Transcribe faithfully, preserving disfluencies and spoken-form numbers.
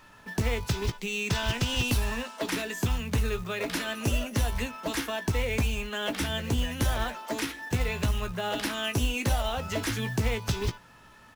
झूठी रानी सुन ओ गल सुन दिल भर जानी जग वफा तेरी नादानी ना को तेरे गम दा हानी राज झूठे झूठ